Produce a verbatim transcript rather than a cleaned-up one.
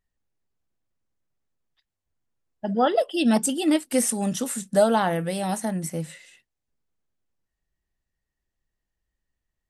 طب بقول لك ايه، ما تيجي نفكس ونشوف دولة عربية مثلا نسافر.